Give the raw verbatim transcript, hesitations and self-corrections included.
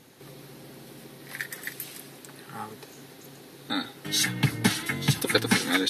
عودة. آه. تفل تفل معلش.